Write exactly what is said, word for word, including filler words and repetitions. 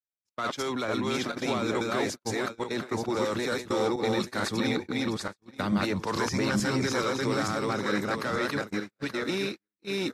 Despacho de Vladimir Cuadro Crespo, el procurador que actuó en el caso Virus, también por designación de la doctora Margarita Cabello, y, y